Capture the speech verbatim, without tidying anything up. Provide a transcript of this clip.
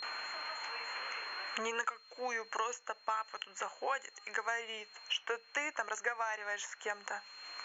Ни на какую. Просто папа тут заходит и говорит, что ты там разговариваешь с кем-то.